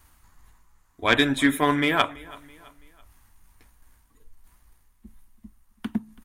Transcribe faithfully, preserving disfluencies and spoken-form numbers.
Why didn't you phone me up?